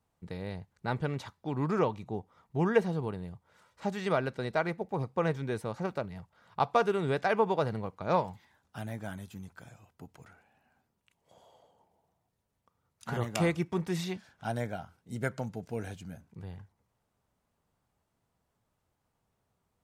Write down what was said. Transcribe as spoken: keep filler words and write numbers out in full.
네, 남편은 자꾸 룰을 어기고 몰래 사줘버리네요. 사주지 말랬더니 딸이 뽀뽀 백 번 해준대서 사줬다네요. 아빠들은 왜 딸바보가 되는 걸까요? 아내가 안 해주니까요, 뽀뽀를. 그렇게 아내가, 기쁜 뜻이? 아내가 이백 번 뽀뽀를 해주면 네.